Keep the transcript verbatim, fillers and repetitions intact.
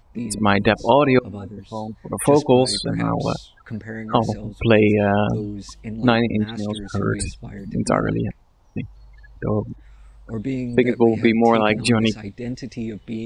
These my depth audio for the vocals, and I'll, uh, comparing I'll play uh, nine inch nails heard entirely. So or being I think it will be more like Johnny. Identity of being